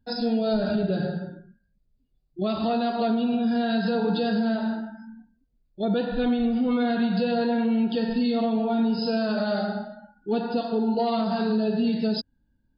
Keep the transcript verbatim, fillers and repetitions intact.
نفس واحدة وخلق منها زوجها وبث منهما رجالا كثيرا ونساء واتقوا الله الذي تسألون